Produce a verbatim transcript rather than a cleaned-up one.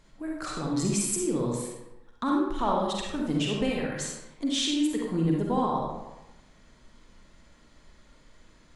We're clumsy seals, unpolished provincial bears, and she's the queen of the ball.